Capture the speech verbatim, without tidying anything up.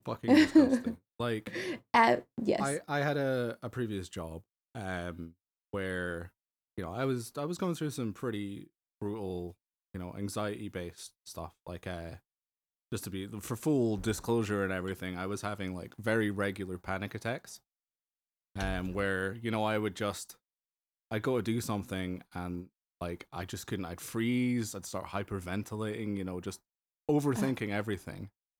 fucking disgusting. Like, uh, yes, I, I had a, a previous job um where, you know, I was I was going through some pretty brutal, you know, anxiety based stuff. Like, uh, just to be for full disclosure and everything, I was having like very regular panic attacks, um, where, you know, I would just I'd go to do something and like I just couldn't. I'd freeze. I'd start hyperventilating. You know, just overthinking everything.